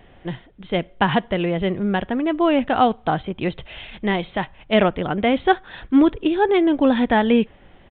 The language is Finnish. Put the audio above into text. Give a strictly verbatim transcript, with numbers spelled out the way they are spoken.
se päättely ja sen ymmärtäminen voi ehkä auttaa sit just näissä erotilanteissa. Mutta ihan ennen kuin lähdetään liikkeelle,